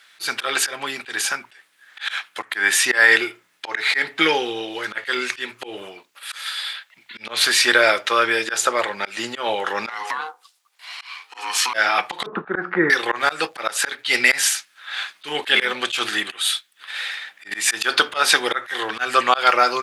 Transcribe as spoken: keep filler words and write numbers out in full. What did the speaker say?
centrales era muy interesante, porque decía él, por ejemplo, en aquel tiempo, no sé si era todavía, ya estaba Ronaldinho o Ronaldo. Decía, ¿a poco tú crees que Ronaldo, para ser quien es, tuvo que leer muchos libros? Y dice, yo te puedo asegurar que Ronaldo no ha agarrado